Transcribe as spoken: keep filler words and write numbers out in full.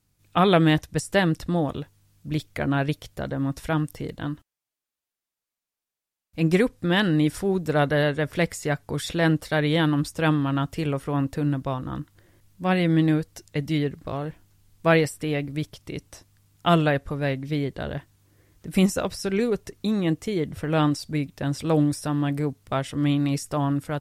Alla med ett bestämt mål, blickarna riktade mot framtiden. En grupp män i fodrade reflexjackor släntrar igenom strömmarna till och från tunnelbanan. Varje minut är dyrbar, varje steg viktigt. Alla är på väg vidare. Det finns absolut ingen tid för landsbygdens långsamma gubbar som är inne i stan för att